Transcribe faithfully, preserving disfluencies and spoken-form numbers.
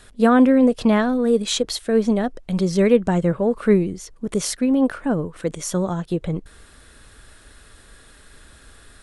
Yonder in the canal lay the ships frozen up and deserted by their whole crews, with the Screaming Crow for the sole occupant.